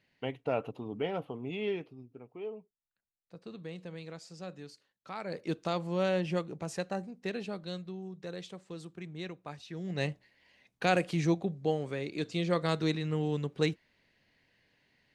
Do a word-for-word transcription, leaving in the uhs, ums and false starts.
Como é que tá? Tá tudo bem na família? Tudo tranquilo? Tá tudo bem também, graças a Deus. Cara, eu tava jogando, passei a tarde inteira jogando The Last of Us, o primeiro, parte um, né? Cara, que jogo bom, velho. Eu tinha jogado ele no, no Play.